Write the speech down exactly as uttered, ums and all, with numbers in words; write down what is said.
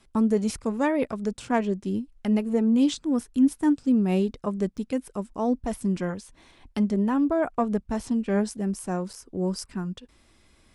On the discovery of the tragedy, an examination was instantly made of the tickets of all passengers, and the number of the passengers themselves was counted.